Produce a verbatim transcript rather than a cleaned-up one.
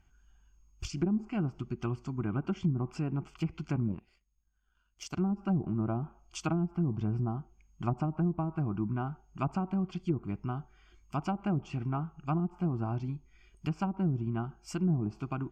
Příbramské zastupitelstvo bude v letošním roce jednat v těchto termínech: čtrnáctého února, čtrnáctého března, dvacátého pátého dubna, dvacátého třetího května, dvacátého června, dvanáctého září, desátého října, sedmého listopadu